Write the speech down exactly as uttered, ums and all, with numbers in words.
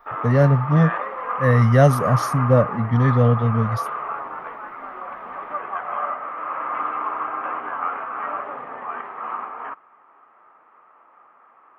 Yani bu e, yaz aslında Güneydoğu Anadolu bölgesi.